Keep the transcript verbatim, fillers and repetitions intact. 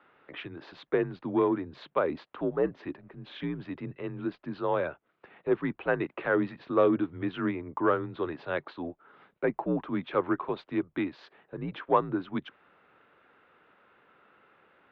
Action that suspends the world in space, torments it and consumes it in endless desire. Every planet carries its load of misery and groans on its axle. They call to each other across the abyss, and each wonders which